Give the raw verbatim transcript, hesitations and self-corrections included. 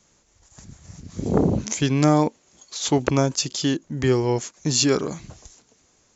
финал субнатики below zero